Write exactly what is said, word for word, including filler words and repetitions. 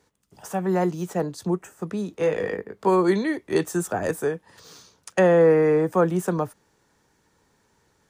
Og så vil jeg lige tage en smut forbi øh, på en ny øh, tidsrejse, øh, for ligesom at